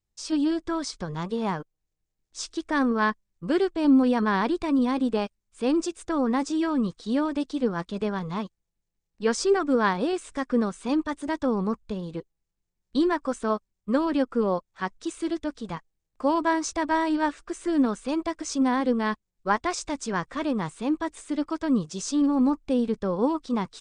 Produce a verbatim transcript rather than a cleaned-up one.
主優投手と投げ合う。指揮官は、ブルペンも山あり谷ありで、先日と同じように起用できるわけではない。由伸はエース格の先発だと思っている。今こそ、能力を発揮する時だ。降板した場合は複数の選択肢があるが、私たちは彼が先発することに自信を持っていると大きな期